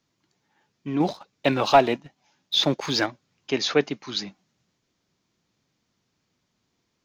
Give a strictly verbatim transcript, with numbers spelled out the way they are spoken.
Nour aime Khaled, son cousin, qu'elle souhaite épouser.